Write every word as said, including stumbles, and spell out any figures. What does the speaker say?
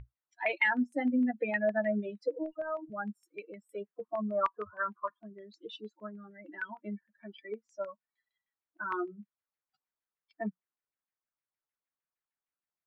I am sending the banner that I made to Ulgo once it is safe to send mail to her. Unfortunately, there's issues going on right now in her country, so um, I'm